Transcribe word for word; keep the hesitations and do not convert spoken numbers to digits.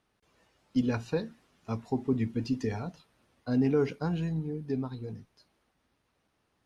Il a fait, à propos du Petit Théâtre, un éloge ingénieux des marionnettes.